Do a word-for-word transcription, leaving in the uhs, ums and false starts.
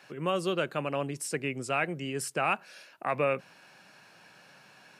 Immer so, da kann man auch nichts dagegen sagen, die ist da, aber